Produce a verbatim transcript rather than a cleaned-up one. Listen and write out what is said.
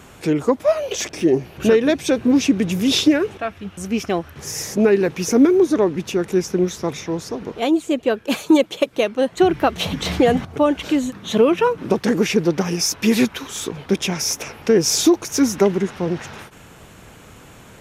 Tylko pączki. Najlepsze musi być wiśnia. Trafi. Z wiśnią. Najlepiej samemu zrobić, jak jestem już starszą osobą. Ja nic nie piekę, nie piekę, bo córka piecze pączki z, z różą. Do tego się dodaje spirytusu do ciasta. To jest sukces dobrych pączków.